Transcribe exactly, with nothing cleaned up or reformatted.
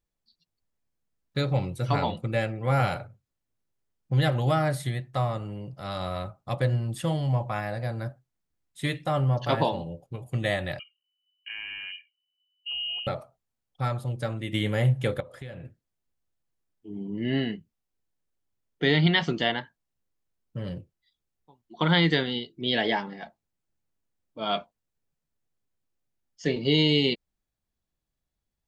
คือผมจะถามครับผมคุณแดนว่าผมอยากรู้ว่าชีวิตตอนเอ่อเอาเป็นช่วงมปลายแล้วกันนะชีวิตตอนมปครับผมลายของคุณคุณแดนเนี่ยแบบความทรงจำดีๆไหมเกี่ยวกับเพื่อนอืมเป็นเรื่องที่น่าสนใจนะอืมผมค่อนข้างที่จะมีมีหลายอย่างเลยครับแบบสิ่งที่